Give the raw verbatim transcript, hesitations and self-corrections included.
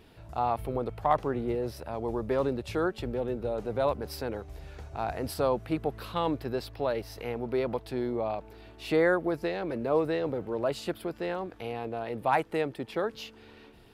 uh, from where the property is, uh, where we're building the church and building the development center. Uh, and so people come to this place, and we'll be able to uh, share with them and know them, build relationships with them, and uh, invite them to church.